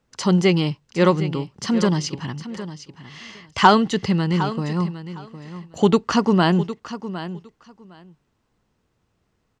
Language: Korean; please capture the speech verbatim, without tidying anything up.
전쟁에 여러분도 참전하시기 바랍니다. 참전하시기 바랍니다. 다음 주 테마는 다음 이거예요. 주 테마는 이거예요. 고독하구만. 고독하구만. 고독하구만.